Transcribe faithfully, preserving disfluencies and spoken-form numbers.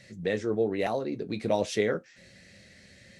measurable reality that we could all share.